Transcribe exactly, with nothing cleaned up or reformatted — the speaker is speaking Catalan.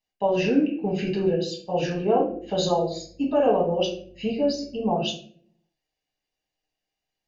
Pel juny, confitures; pel juliol, fesols, i per a l'agost, figues i most.